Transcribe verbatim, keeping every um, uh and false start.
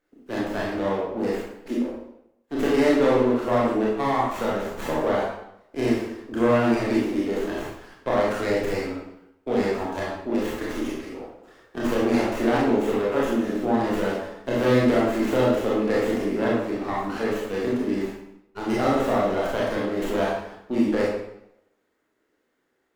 than Van Gogh with people. And so the end goal of Crawling with art sort of program is growing a B two B business by creating audio content with strategic people. And so we have two angles to the question. Is one is a, a very down-to service where we basically do everything on host those interviews. And the other side of that spectrum is where we